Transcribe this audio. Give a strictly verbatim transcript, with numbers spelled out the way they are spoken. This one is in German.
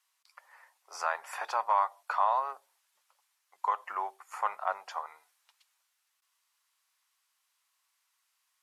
Sein Vetter war Karl Gottlob von Anton.